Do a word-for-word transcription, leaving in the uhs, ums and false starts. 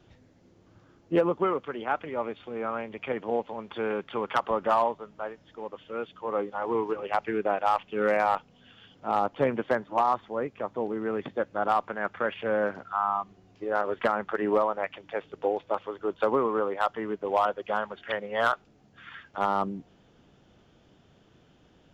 Yeah, look, we were pretty happy, obviously. I mean, to keep Hawthorn to, to a couple of goals, and they didn't score the first quarter. You know, we were really happy with that after our uh, team defence last week. I thought we really stepped that up, and our pressure, um, you know, was going pretty well, and our contested ball stuff was good. So we were really happy with the way the game was panning out. Um,